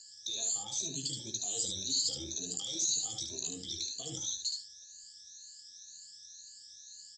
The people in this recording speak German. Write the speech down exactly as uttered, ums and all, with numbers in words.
Der Hafen bietet mit all seinen Lichtern einen einzigartigen Anblick bei Nacht.